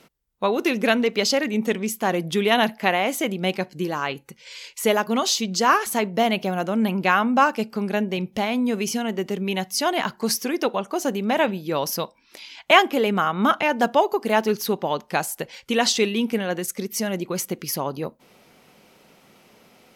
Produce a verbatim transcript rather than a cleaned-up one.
Ho avuto il grande piacere di intervistare Giuliana Arcarese di Makeup Delight. Se la conosci già, sai bene che è una donna in gamba che con grande impegno, visione e determinazione ha costruito qualcosa di meraviglioso. È anche lei mamma e ha da poco creato il suo podcast. Ti lascio il link nella descrizione di questo episodio.